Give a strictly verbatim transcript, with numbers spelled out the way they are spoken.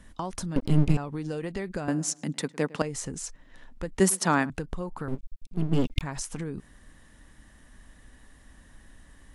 Ultima and Gale reloaded their guns and took their places, but this time the poker would not pass through.